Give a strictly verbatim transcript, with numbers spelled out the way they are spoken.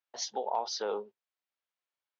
festival also